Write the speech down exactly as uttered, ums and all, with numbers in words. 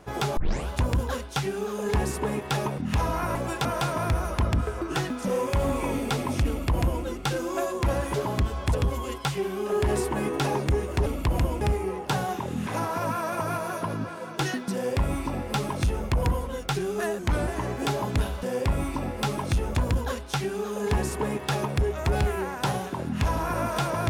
Let's make every day a holiday.